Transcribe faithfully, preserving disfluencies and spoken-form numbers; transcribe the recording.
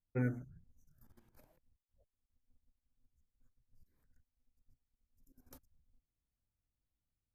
benar.